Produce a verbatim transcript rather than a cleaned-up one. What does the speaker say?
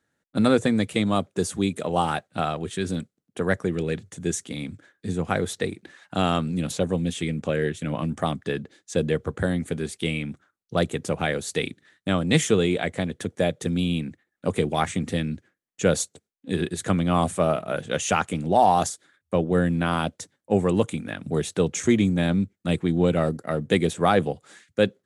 Another thing that came up this week a lot, uh, which isn't directly related to this game, is Ohio State. Um, you know, several Michigan players, you know, unprompted, said they're preparing for this game like it's Ohio State. Now, initially, I kind of took that to mean, okay, Washington just is coming off a, a, a shocking loss, but we're not overlooking them. We're still treating them like we would our, our biggest rival. But